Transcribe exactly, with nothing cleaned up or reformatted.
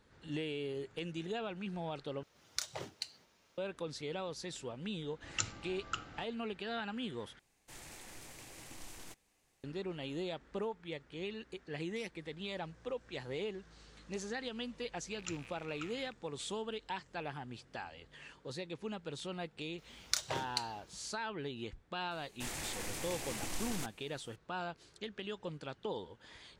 le endilgaba al mismo Bartolomé haber considerado ser su amigo, que a él no le quedaban amigos. Entender una idea propia, que él, las ideas que tenía eran propias de él, necesariamente hacía triunfar la idea por sobre hasta las amistades. O sea que fue una persona que a sable y espada, y sobre todo con la pluma que era su espada, él peleó contra todo.